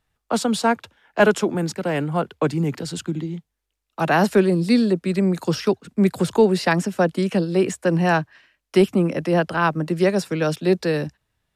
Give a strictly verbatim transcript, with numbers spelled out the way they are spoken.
Og som sagt er der to mennesker, der er anholdt, og de nægter sig skyldige. Og der er selvfølgelig en lille bitte mikroskopisk chance for, at de ikke har læst den her dækning af det her drab, men det virker selvfølgelig også lidt, øh,